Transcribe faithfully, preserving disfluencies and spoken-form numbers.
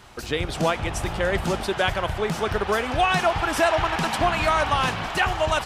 James White gets the carry, flips it back on a flea flicker to Brady. Wide open is Edelman at the twenty-yard line. Down the left